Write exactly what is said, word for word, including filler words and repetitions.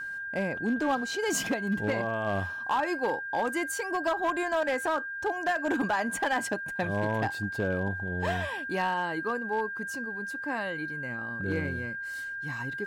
네, 운동하고 쉬는 시간인데 와. 아이고 어제 친구가 홀인원해서 통닭으로 만찬하셨답니다. 아, 진짜요? 오. 야, 이건 뭐 그 친구분 축하할 일이네요. 네. 예, 예. 야, 이렇게